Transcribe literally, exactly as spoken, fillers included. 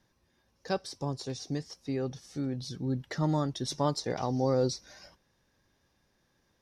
Cup sponsor Smithfield Foods would come on to sponsor Almora's.